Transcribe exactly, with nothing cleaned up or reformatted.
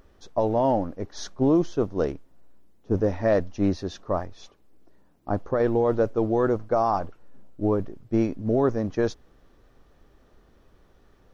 alone, exclusively to the head, Jesus Christ. I pray, Lord, that the Word of God would be more than just